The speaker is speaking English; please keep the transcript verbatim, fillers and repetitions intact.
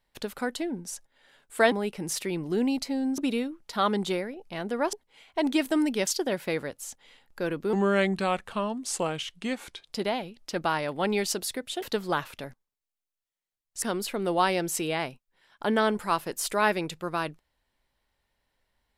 of cartoons. Friendly can stream Looney Tunes, Scooby-Doo, Tom and Jerry, and the rest, and give them the gifts to their favorites. Go to boomerang dot com slash gift today to buy a one-year subscription of laughter. This comes from the Y M C A, a nonprofit striving to provide